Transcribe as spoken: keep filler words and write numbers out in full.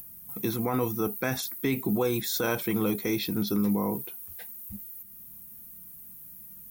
is one of the best big wave surfing locations in the world.